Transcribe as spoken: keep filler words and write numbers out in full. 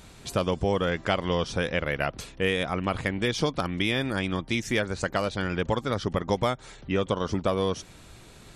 Estado por eh, Carlos eh, Herrera. Eh, al margen de eso, también hay noticias destacadas en el deporte, la Supercopa y otros resultados